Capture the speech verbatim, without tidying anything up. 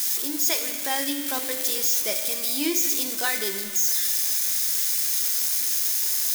insect repelling properties that can be used in gardens.